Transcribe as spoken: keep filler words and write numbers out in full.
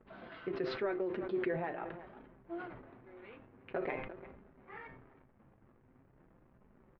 It's a struggle to keep your head up. Okay.